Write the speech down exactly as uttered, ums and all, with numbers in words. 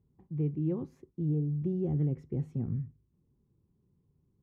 de Dios y el día de la expiación.